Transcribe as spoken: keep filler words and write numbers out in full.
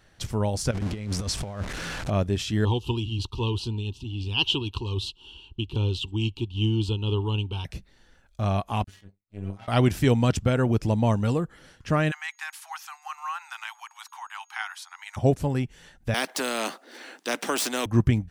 for all seven games thus far uh, this year. Hopefully he's close, and he's actually close because we could use another running back uh, option. You know, I would feel much better with Lamar Miller trying to make that fourth and one run than I would with Cordell Patterson. I mean, hopefully that uh, that personnel grouping